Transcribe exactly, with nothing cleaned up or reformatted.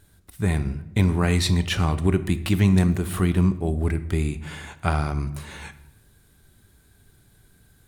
then in raising a child? Would it be giving them the freedom, or would it be um,